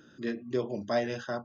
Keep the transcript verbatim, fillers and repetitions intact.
เดี๋ยวเดี๋ยวผมไปเลยครับ